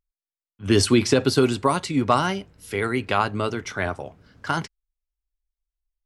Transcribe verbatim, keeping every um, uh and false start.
This week's episode is brought to you by Fairy Godmother Travel. Contact